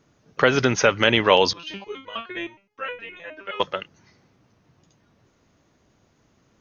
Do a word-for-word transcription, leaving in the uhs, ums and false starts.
Presidents have many roles which include marketing, branding, and development.